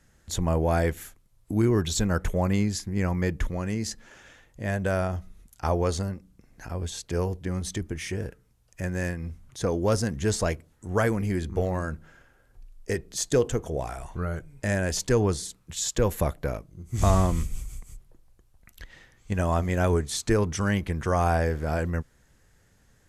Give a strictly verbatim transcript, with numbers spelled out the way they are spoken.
So my wife, we were just in our twenties, you know, mid twenties, and uh, I wasn't, I was still doing stupid shit. And then, so it wasn't just like right when he was born, it still took a while. Right. And I still was still fucked up. Um, you know, I mean, I would still drink and drive. I remember